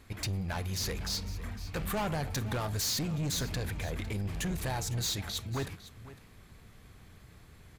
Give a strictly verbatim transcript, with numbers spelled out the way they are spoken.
nineteen ninety-six. The product got the C E certificate in two thousand six with